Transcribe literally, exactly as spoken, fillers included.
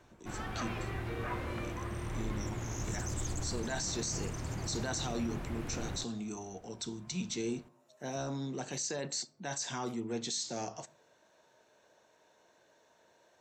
if you keep, you know, yeah. So that's just it. So that's how you upload tracks on your Auto D J. Um, like I said, that's how you register a